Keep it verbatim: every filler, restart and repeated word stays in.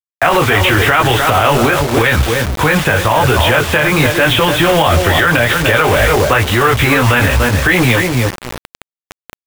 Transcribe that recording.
Elevate your travel style with Quince. Quince has all the jet-setting essentials you'll want for your next getaway, like European linen, premium